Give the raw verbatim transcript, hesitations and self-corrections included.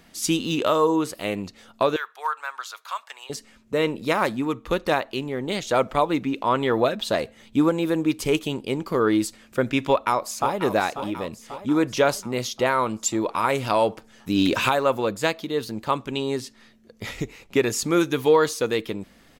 C E Os and other board members of companies, then yeah, you would put that in your niche. That would probably be on your website. You wouldn't even be taking inquiries from people outside of that even. You would just niche down to, I help the high-level executives and companies get a smooth divorce so they can